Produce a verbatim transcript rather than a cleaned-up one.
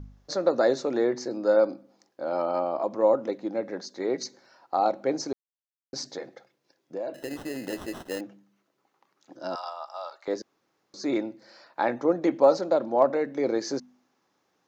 percent of the isolates in the uh, abroad, like United States, are penicillin resistant. They are penicillin resistant uh, uh, cases seen, and twenty percent are moderately resistant